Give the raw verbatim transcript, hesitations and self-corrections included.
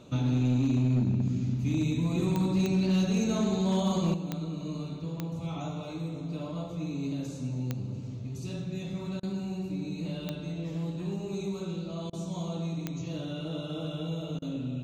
في بيوت أذن الله أن ترفع ويذكر فيها اسمه يسبح له فيها بالغدو والآصال رجال